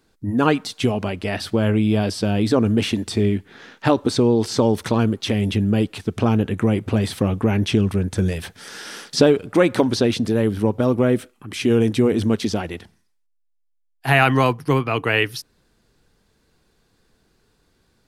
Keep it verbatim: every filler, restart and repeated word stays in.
night job, I guess, where he has uh, he's on a mission to help us all solve climate change and make the planet a great place for our grandchildren to live. So, great conversation today with Rob Belgrave. I'm sure you'll enjoy it as much as I did. Hey, I'm Rob, Robert Belgrave.